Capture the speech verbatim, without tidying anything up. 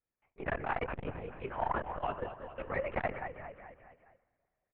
you know, made in, in hindsight, the, the renegade.